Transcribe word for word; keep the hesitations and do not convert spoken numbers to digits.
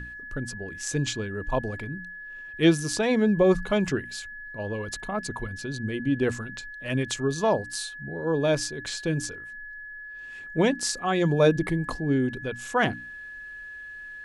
the principle essentially Republican, is the same in both countries, although its consequences may be different and its results more or less extensive. Whence I am led to conclude that France